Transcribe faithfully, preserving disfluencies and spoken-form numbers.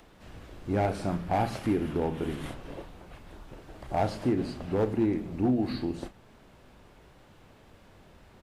Ja sam pastir dobri. Pastir dobri dušu